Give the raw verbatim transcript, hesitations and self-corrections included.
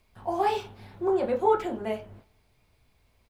โอ๊ยมึงอย่าไปพูดถึงเลย